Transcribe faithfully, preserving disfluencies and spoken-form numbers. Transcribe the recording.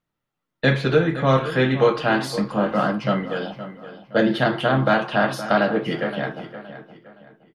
ابتدای کار خیلی با ترس این کار را انجام میدادم، ولی کم کم بر ترس غلبه پیدا کردم.